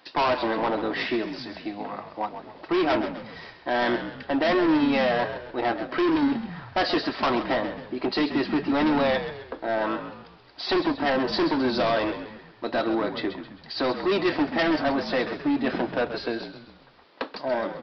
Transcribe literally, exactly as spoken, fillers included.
Spartan are one of those shields if you uh, want one. three hundred. Um, and then we, uh, we have the Prelude. That's just a funny pen. You can take this with you anywhere. Um, simple pen, simple design, but that'll work too. So three different pens, I would say, for three different purposes. Um,